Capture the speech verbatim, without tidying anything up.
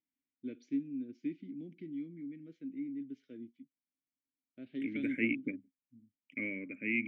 لابسين صيفي، ممكن يوم يومين مثلًا إيه نلبس خريفي. هل حقيقي ده فعلًا الكلام ده؟ حقيقي. إمم. آه، ده حقيقي